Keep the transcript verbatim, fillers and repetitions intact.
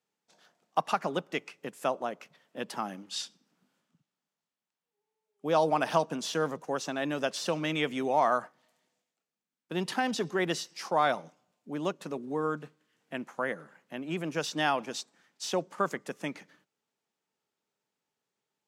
Apocalyptic, it felt like at times. We all want to help and serve, of course, and I know that so many of you are. But in times of greatest trial, we look to the word and prayer. And even just now, just so perfect to think